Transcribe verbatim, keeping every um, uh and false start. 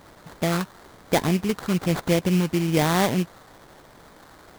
ja, der Anblick von zerstörtem Mobiliar und